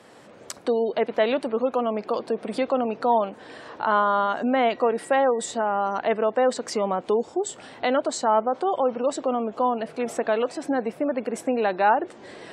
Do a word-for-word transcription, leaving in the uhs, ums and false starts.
του επιτελείου του Υπουργείου, Οικονομικό, του Υπουργείου Οικονομικών α, με κορυφαίους α, Ευρωπαίους αξιωματούχους, ενώ το Σάββατο ο Υπουργός Οικονομικών ευκλήθηκε καλότητα να συναντηθεί με την Κριστίν Λαγκάρντ,